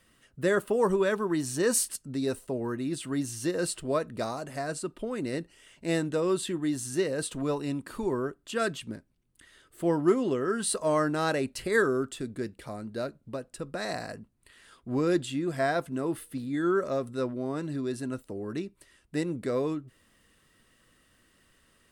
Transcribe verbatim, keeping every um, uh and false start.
Therefore, whoever resists the authorities resists what God has appointed, and those who resist will incur judgment. For rulers are not a terror to good conduct, but to bad. Would you have no fear of the one who is in authority? Then go